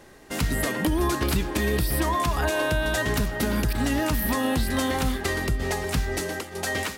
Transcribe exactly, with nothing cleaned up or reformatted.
Забудь теперь все это, так не важно.